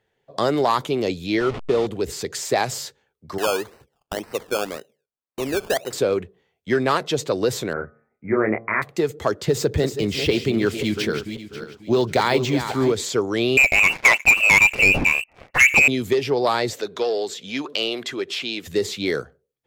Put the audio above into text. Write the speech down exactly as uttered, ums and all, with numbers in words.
Unlocking a year filled with success, growth, and fulfillment. In this episode, you're not just a listener, you're an active participant in shaping your future. We'll guide you through a serene and you visualize the goals you aim to achieve this year.